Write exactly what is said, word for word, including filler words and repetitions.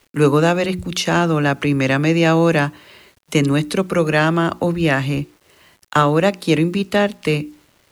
Luego de haber escuchado la primera media hora de nuestro programa o viaje, ahora quiero invitarte